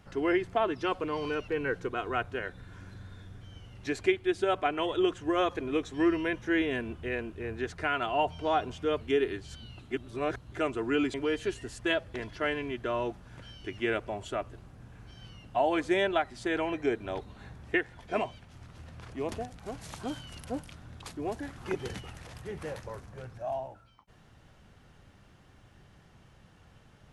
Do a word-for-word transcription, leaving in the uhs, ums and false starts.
to where he's probably jumping on up in there to about right there. Just keep this up. I know it looks rough and it looks rudimentary and, and, and just kind of off plot and stuff. Get it, it's, it becomes a really, it's just a step in training your dog to get up on something. Always end, like I said, on a good note. Here, come on. You want that? Huh? Huh? Huh? You want that? Get that bird. Get that bird. Good dog.